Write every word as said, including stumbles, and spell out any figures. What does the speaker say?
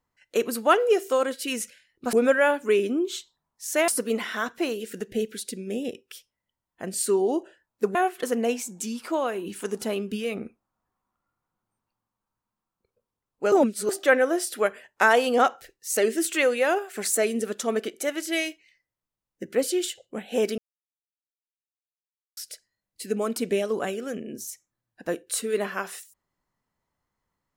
It was one the authorities must Woomera Range must have been happy for the papers to make, and so they served as a nice decoy for the time being. Well, most journalists were eyeing up South Australia for signs of atomic activity. The British were heading to the Montebello Islands, about two and a half